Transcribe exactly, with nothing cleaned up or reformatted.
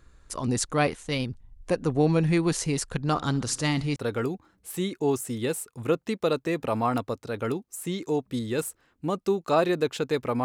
on this great theme that the woman who was his could not understand his ಪತ್ರಗಳು, COCS, ವೃತ್ತಿಪರತೆ ಪ್ರಮಾಣಪತ್ರಗಳು, COPS ಮತ್ತು ಕಾರ್ಯದಕ್ಷತೆ ಪ್ರಮಾಣ